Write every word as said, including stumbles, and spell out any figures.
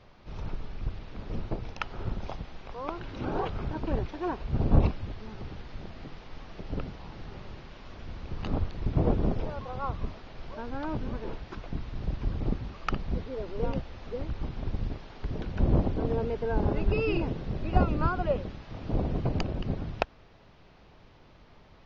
Oh, afuera, sácala. Se ha tragado. ¿Se ha tragado? Cuidado, cuidado. ¿Dónde la mete la mano? ¡Ricky! ¡Mira a mi madre!